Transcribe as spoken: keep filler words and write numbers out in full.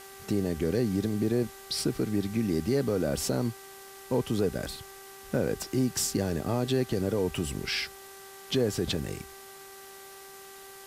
ettiğine göre yirmi biri sıfır virgül yediye bölersem otuz eder. Evet, x yani A C kenarı otuzmuş. C seçeneği.